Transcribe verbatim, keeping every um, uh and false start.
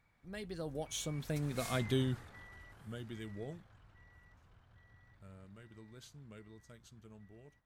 Maybe they'll watch something that I do. Maybe they won't. Uh, maybe they'll listen. Maybe they'll take something on board.